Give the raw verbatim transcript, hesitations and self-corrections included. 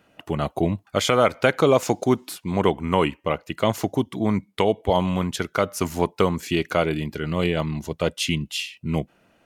până acum. Așadar, Tackle a făcut, mă rog, noi, practic, am făcut un top, am încercat să votăm fiecare dintre noi, am votat cinci, nu